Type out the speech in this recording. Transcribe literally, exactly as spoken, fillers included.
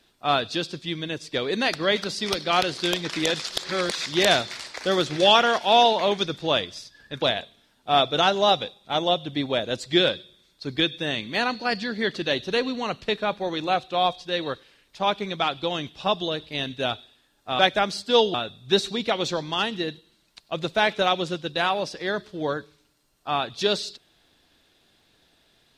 uh, just a few minutes ago. Isn't that great to see what God is doing at the Edge Church? Yeah, there was water all over the place. It's wet. Uh, but I love it. I love to be wet. That's good. It's a good thing. Man, I'm glad you're here today. Today we want to pick up where we left off. Today we're talking about going public. And uh, uh, in fact, I'm still, uh, this week I was reminded of the fact that I was at the Dallas airport uh, just